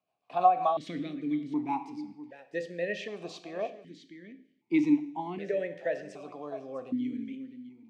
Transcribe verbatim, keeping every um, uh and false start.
Kind of like Mom was talking about the week before baptism. This ministry of the Spirit is an ongoing presence of the glory of the Lord in you and me.